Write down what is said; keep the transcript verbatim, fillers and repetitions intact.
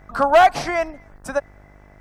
Correction to the